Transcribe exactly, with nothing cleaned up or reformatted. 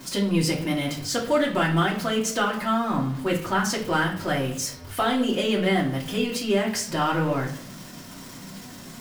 Music Minute, supported by my plates dot com with classic black plates. Find the A M M at K U T X dot org.